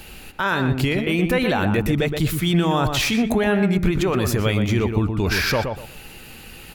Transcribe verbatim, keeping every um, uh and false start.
Anche in Thailandia ti becchi fino a cinque anni di prigione se vai in giro col tuo show.